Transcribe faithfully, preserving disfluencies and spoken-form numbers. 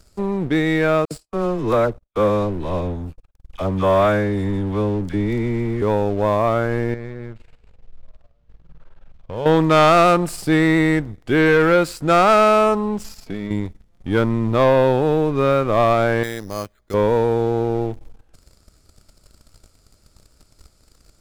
Be a selector, love, and I will be your wife. Oh, Nancy, dearest Nancy, you know that I must go.